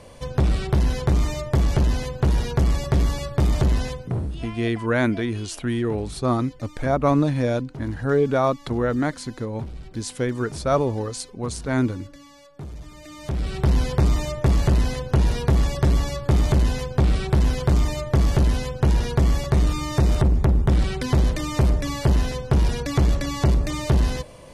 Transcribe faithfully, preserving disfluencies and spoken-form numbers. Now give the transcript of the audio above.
He gave Randy, his three-year-old son, a pat on the head and hurried out to where Mexico, his favorite saddle horse, was standing.